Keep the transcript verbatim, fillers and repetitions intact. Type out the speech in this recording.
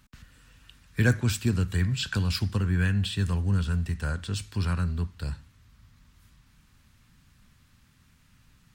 Era qüestió de temps que la supervivència d'algunes entitats es posara en dubte.